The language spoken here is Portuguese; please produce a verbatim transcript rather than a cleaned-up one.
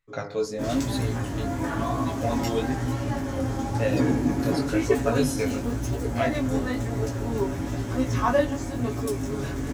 quatorze anos e, e quando ele é, mas o cachorro faleceu, né?